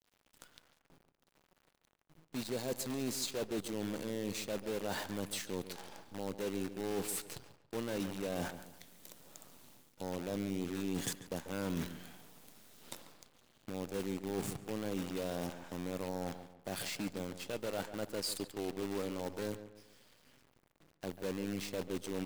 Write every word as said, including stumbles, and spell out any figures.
بی جهت نیست شب جمعه شب رحمت شد. مادری گفت بنیه، عالمی ریخت به هم. مادری گفت بنیه، همه را بخشیدم. شب رحمت است و توبه و انابه. اولین شب جمعه